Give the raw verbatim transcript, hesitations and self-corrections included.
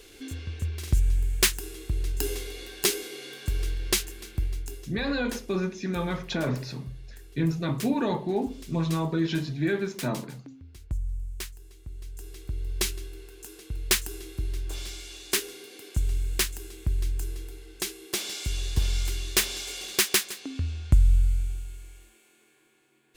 Zmianę ekspozycji mamy w czerwcu, więc na pół roku można obejrzeć dwie wystawy.